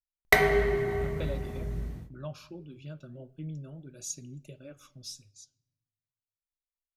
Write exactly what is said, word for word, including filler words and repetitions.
Après la guerre, Blanchot devient un membre éminent de la scène littéraire française.